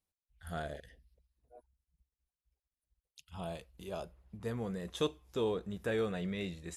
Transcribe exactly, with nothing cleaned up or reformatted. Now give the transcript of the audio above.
はい。はい。いや、でもね、ちょっと似たようなイメージで